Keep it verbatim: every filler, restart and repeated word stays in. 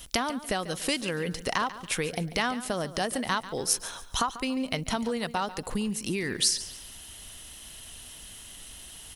Down fell the fiddler into the apple tree, and down fell a dozen apples, popping and tumbling about the queen's ears.